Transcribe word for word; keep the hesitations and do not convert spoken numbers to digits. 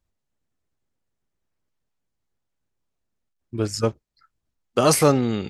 بالظبط. ده اصلا